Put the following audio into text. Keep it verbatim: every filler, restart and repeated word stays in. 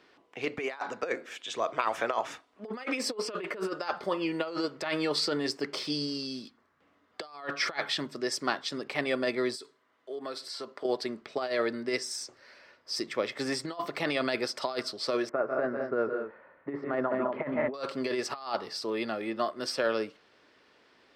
he'd be at the booth, just like mouthing off. Well, maybe it's also because at that point you know that Danielson is the key star attraction for this match, and that Kenny Omega is almost a supporting player in this situation, because it's not for Kenny Omega's title, so it's that sense of this may not be Kenny working at his hardest, or, you know, you're not necessarily